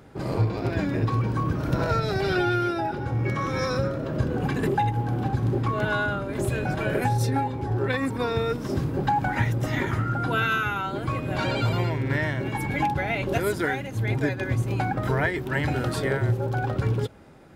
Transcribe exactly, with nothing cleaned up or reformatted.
Wow, we're so close. There's two rainbows right there. Wow, look at that. Oh man. It's pretty bright. That's Those the brightest rainbow I've ever seen. Bright rainbows, yeah.